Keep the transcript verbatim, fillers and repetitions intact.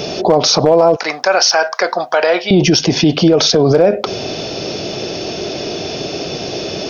qualsevol altre interessat que comparegui i justifiqui el seu dret